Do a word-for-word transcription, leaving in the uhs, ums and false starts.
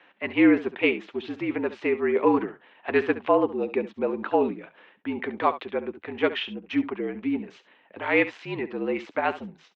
And here is a paste which is even of savory odor, and is infallible against melancholia, being concocted under the conjunction of Jupiter and Venus, and I have seen it allay spasms.